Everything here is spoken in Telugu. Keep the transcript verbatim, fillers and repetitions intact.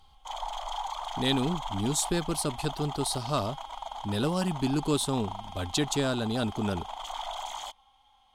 నేను న్యూస్ పేపర్ సభ్యత్వంతో సహా నెలవారీ బిల్లు కోసం బడ్జెట్ చేయాలని అనుకున్నాను.